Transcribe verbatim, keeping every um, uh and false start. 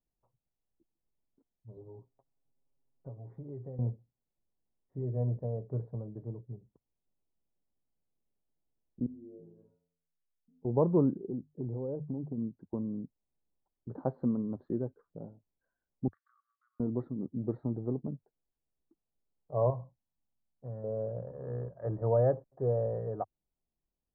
مظبوط. طب وفي ايه تاني؟ في ايه تاني تاني بيرسونال ديفلوبمنت؟ وبرضه ال- ال- الهوايات ممكن تكون بتحسن من نفسيتك، فممكن البيرسونال ديفلوبمنت. اه. آه، الهوايات، آه،